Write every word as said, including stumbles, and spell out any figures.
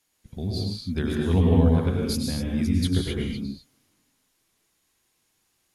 There's little more evidence than these inscriptions.